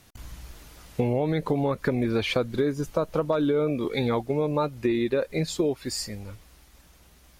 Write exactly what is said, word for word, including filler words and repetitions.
Um homem com uma camisa xadrez está trabalhando em alguma madeira em sua oficina.